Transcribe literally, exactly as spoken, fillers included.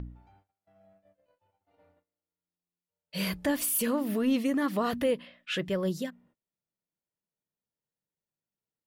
«Это все вы виноваты!» — шипела я.